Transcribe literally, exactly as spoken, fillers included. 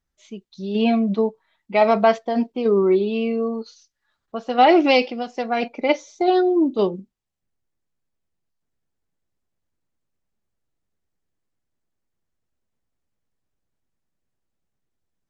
seguindo, grava bastante Reels. Você vai ver que você vai crescendo.